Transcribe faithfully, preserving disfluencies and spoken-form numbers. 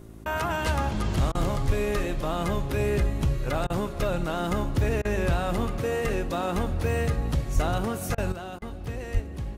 बाहों पे बाहों पे राहों पनाहों पे, आहों पे बाहों पे, साहों सलाहों